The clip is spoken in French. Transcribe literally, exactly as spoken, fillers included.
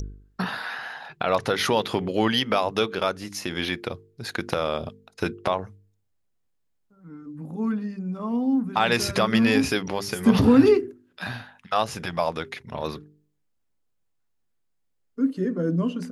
Alors, t'as le choix entre Broly, Bardock, Raditz et Vegeta. Est-ce que t'as... ça te parle? Euh, Broly, non. Allez, c'est Vegeta, terminé, non. c'est bon, c'est C'était mort. Broly? Non, c'était Bardock, malheureusement. Ok, bah non, je sais